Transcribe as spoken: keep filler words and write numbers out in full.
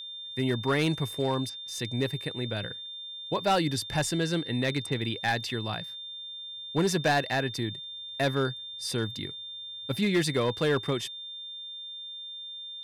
then your brain performs significantly better. What value does pessimism and negativity add to your life? When has a bad attitude ever served you? A few years ago, a player approached